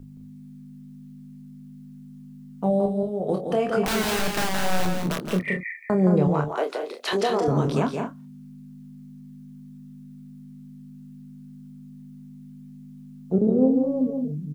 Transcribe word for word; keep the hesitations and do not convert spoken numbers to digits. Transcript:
어, 어때? 그거 좀 좋아하는 영화, 아, 잔잔한 음악이야? 오.